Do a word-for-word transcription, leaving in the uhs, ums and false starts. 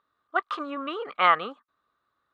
What can you mean, Annie?